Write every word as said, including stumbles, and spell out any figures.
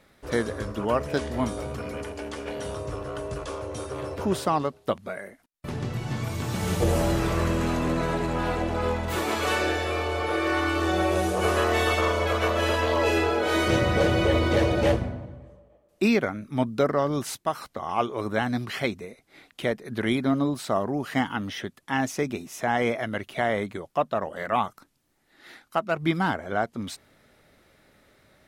ਤੇ ਦੁਆਰ ਤੇ Kusalap Tabe. إيران مضطرة للسبخطة على الأغذان مخيدة كاد دريدون الصاروخ عمشت آسة جيساية أمريكاية جو قطر وعراق قطر بمارة لا تمس